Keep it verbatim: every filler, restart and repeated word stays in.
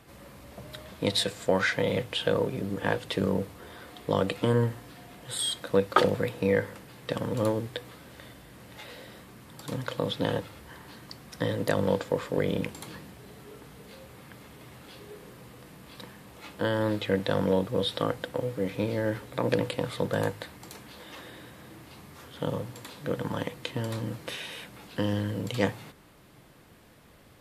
It's unfortunate, so you have to log in. Just click over here, download, and close that, and download for free. And your download will start over here, but I'm gonna cancel that. So go to my account, and yeah.